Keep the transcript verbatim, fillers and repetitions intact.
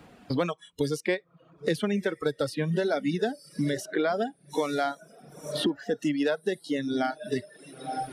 Pues bueno, pues es que es una interpretación de la vida mezclada con la subjetividad de quien la... De